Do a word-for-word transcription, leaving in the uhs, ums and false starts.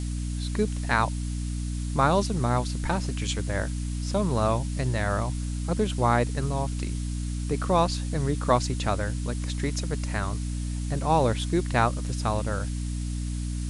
Scooped out. Miles and miles of passages are there, some low and narrow, others wide and lofty. They cross and recross each other like the streets of a town, and all are scooped out of the solid earth.